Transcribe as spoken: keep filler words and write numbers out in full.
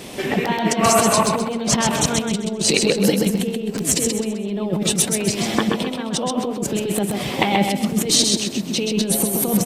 And bad news that you put in at half time, you know, so you could still win, you know, which was great. And they came out all guns blazing, uh, position changes, some subs